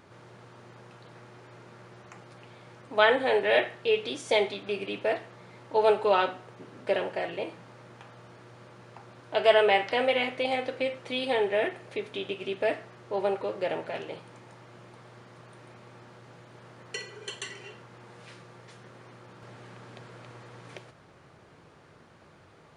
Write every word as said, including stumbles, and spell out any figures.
एक सौ अस्सी सेंटीग्रेड डिग्री पर ओवन को आप गर्म कर लें। अगर अमेरिका में रहते हैं तो फिर तीन सौ पचास डिग्री पर ओवन को गर्म कर लें।